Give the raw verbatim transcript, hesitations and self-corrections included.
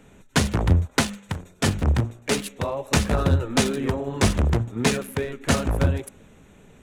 Ich brauche keine Million, mir fehlt kein Pfennig.